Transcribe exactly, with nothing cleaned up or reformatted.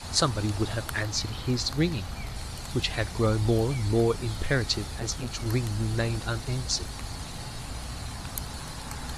somebody would have answered his ringing, which had grown more and more imperative as each ring remained unanswered.